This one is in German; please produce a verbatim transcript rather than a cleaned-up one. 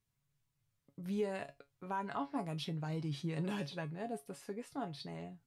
wir waren auch mal ganz schön waldig hier in Deutschland, ne? Das, das vergisst man schnell.